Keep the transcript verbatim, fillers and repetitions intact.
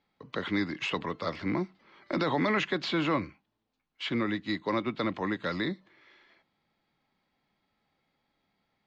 παιχνίδι στο πρωτάθλημα. Ενδεχομένως και τη σεζόν. Συνολική εικόνα του ήταν πολύ καλή.